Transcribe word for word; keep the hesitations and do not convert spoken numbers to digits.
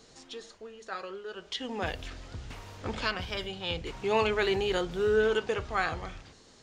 just squeezed out a little too much. I'm kind of heavy-handed. You only really need a little bit of primer.